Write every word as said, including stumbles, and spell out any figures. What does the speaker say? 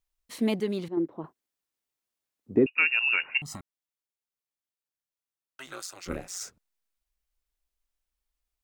mai deux mille vingt-trois. Los Angeles.